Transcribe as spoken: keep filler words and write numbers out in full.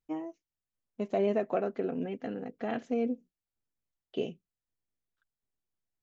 ¿Estarías de acuerdo que lo metan en la cárcel? ¿Qué?